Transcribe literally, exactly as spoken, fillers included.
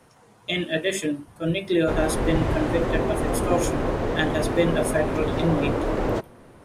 In addition, Coniglio has been convicted of extortion and has been a federal inmate.